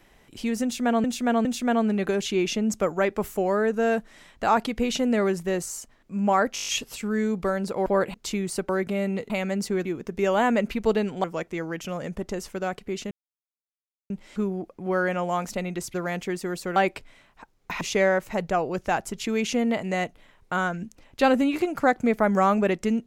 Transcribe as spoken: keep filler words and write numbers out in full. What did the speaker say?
He was instrumental, instrumental, instrumental in the negotiations, but right before the, the occupation, there was this march through Burns Airport to support Oregon Hammonds, who were with the B L M, and people didn't love like the original impetus for the occupation, who were in a long-standing dispute. The ranchers who were sort of like how the sheriff had dealt with that situation, and that um, Jonathan, you can correct me if I'm wrong, but it didn't